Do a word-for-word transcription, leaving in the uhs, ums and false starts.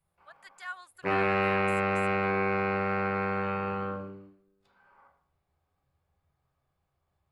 What the devil's the matter?